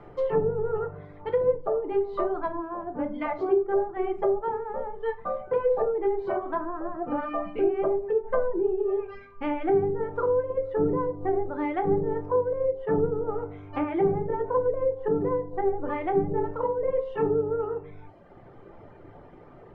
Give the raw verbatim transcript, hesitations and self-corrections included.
Dessous des choux raves, de la chicorée sauvage, des choux de choux raves, une petite fournie. Elle aime trop les choux, la chèvre, elle aime trop les choux. Elle aime trop les choux, la chèvre, elle aime trop les choux.